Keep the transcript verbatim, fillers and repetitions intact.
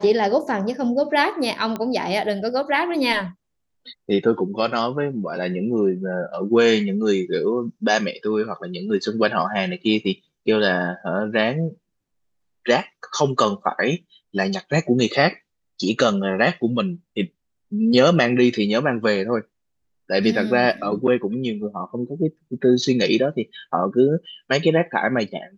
chỉ là góp phần chứ không góp rác nha. Ông cũng vậy á, đừng có góp rác đó nha. Thì tôi cũng có nói với gọi là những người mà ở quê, những người kiểu ba mẹ tôi hoặc là những người xung quanh họ hàng này kia, thì kêu là hả, ráng rác không cần phải là nhặt rác của người khác, chỉ cần là rác của mình thì nhớ mang đi thì nhớ mang về thôi. Tại vì thật ra Ừ. ở quê cũng nhiều người họ không có cái, cái tư suy nghĩ đó, thì họ cứ mấy cái rác thải mà dạng